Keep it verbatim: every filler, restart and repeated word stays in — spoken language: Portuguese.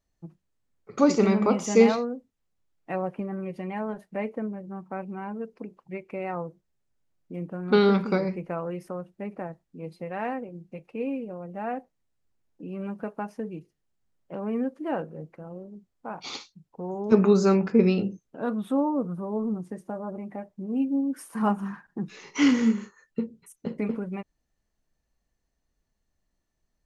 Pois Aqui na também minha pode ser. janela, ela aqui na minha janela espreita, mas não faz nada porque vê que é algo. E então não Hum, faz nada, ok. fica ali só a espreitar, e a cheirar, e não sei o quê, e a olhar, e nunca passa disso. Ali no telhado, aquela, pá, ficou, Abusa um bocadinho. abusou, abusou, não sei se estava a brincar comigo, se estava simplesmente